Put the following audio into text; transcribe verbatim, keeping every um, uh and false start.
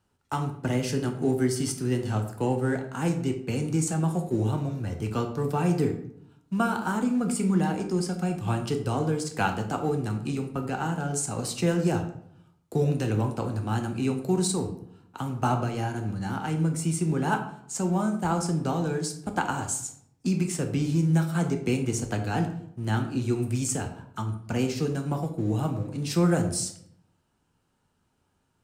Ang presyo ng overseas student health cover ay depende sa makukuha mong medical provider. Maaaring magsimula ito sa five hundred dollars kada taon ng iyong pag-aaral sa Australia. Kung dalawang taon naman ang iyong kurso, ang babayaran mo na ay magsisimula sa one thousand dollars pataas. Ibig sabihin nakadepende sa tagal ng iyong visa ang presyo ng makukuha mong insurance.